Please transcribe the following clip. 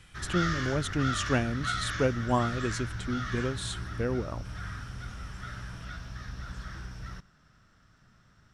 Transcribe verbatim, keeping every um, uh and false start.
Eastern and western strands spread wide as if to bid us farewell.